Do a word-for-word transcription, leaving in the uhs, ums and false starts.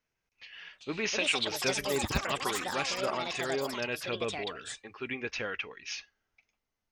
Movie Central was designated to operate west of the Ontario-Manitoba border, including the territories.